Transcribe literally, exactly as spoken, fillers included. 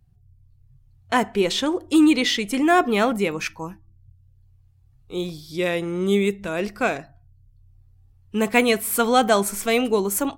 Опешил и нерешительно обнял девушку. «Я не Виталька». Наконец совладал со своим голосом